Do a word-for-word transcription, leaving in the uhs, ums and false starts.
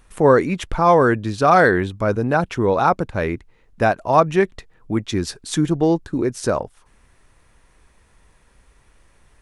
For each power desires by the natural appetite that object which is suitable to itself.